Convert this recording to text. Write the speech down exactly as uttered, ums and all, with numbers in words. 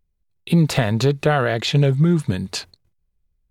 Intended direction of movement.